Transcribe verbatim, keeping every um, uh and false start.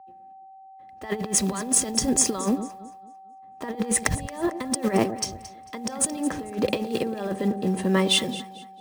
that it is one sentence long, that it is clear and direct and doesn't include any irrelevant information.